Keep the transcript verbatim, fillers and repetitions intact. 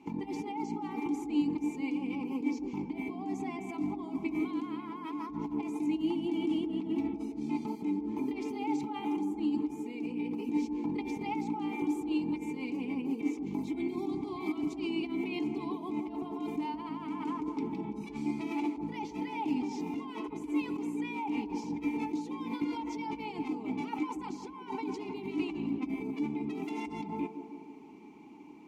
três, quatro, cinco, seis. Depois é só confirmar. É sim. Três, três, quatro, cinco, seis. Três, três, quatro, cinco, seis. Junho do loteamento, eu vou votar. Três, três, quatro, cinco, seis. Junho do loteamento, a força jovem de Mimimi.